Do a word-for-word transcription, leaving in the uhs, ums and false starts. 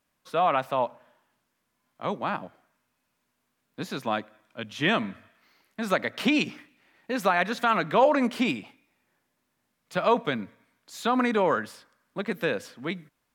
saw it, I thought, oh, wow. This is like a gem. This is like a key. This is like I just found a golden key to open so many doors. Look at this. We